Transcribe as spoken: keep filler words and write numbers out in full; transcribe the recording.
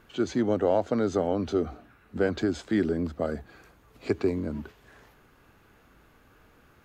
Just he went off on his own to vent his feelings by hitting and